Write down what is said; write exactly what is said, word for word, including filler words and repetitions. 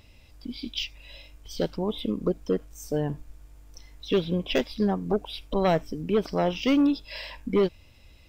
тысяч пятьдесят восемь бэ тэ цэ. Все замечательно. Букс платит без вложений, без